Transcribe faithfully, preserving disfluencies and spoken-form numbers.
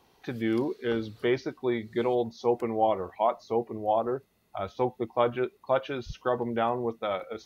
to do is basically good old soap and water, hot soap and water. Uh, soak the clutches, clutches, scrub them down with a, a